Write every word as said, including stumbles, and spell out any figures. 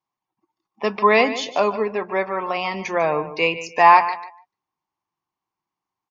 The bridge over the River Landreau dates back